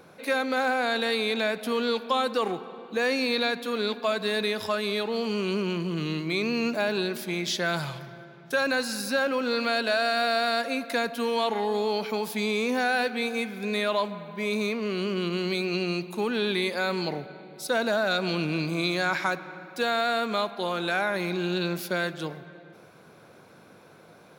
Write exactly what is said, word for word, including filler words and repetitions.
كما ليلة القدر ليلة القدر خير من ألف شهر تنزل الملائكة والروح فيها بإذن ربهم من كل أمر سلام هي حتى مطلع الفجر.